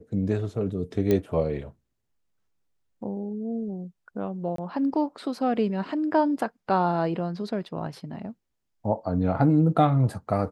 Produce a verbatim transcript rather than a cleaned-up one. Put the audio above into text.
근대 소설도 되게 좋아해요. 오, 그럼 뭐 한국 소설이면 한강 작가 이런 소설 좋아하시나요? 어, 아니요. 한강 작가